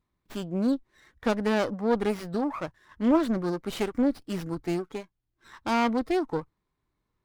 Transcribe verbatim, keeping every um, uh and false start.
Те дни, когда бодрость духа можно было почерпнуть из бутылки, а бутылку